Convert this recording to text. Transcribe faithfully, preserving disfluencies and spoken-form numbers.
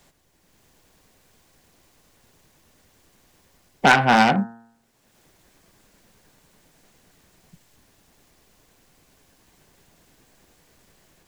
Ajá.